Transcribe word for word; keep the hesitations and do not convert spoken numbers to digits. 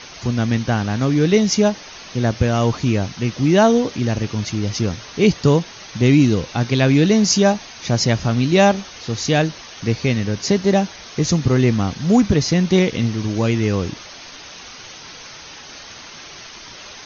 fundamentada en la no violencia, en la pedagogía del cuidado y la reconciliación. Esto debido a que la violencia, ya sea familiar, social, de género, etcétera, es un problema muy presente en el Uruguay de hoy.